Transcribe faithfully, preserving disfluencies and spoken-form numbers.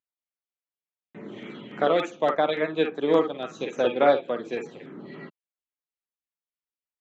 Короче, по Караганде тревога, нас всех собирают полицейских.